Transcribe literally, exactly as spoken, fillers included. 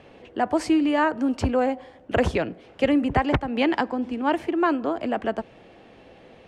la posibilidad de un Chiloé región. Quiero invitarles también a continuar firmando en la plataforma